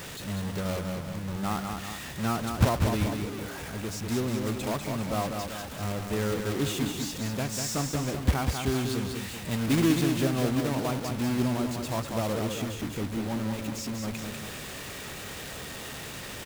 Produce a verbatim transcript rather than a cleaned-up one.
and uh, you know, not not properly, I guess, dealing or talking about uh, their, their issues. And that's something that pastors and, and leaders in general, we don't like to do. We don't like to talk about our issues because we want to make it seem like